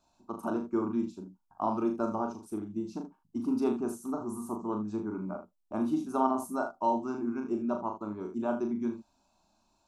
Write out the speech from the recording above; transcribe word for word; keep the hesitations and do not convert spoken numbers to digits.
talep gördüğü için, Android'den daha çok sevildiği için ikinci el piyasasında hızlı satılabilecek ürünler. Yani hiçbir zaman aslında aldığın ürün elinde patlamıyor. İleride bir gün